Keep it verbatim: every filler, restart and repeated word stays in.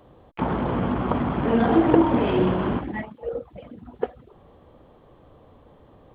Eu não encontrei.